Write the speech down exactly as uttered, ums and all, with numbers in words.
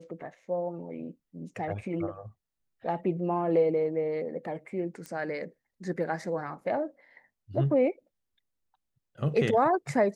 plateformes, ils, ils calculent D'accord. rapidement les, les, les, les calculs, tout ça, les, les opérations qu'on a à faire. Donc, Mhm. oui. OK. Et toi, tu as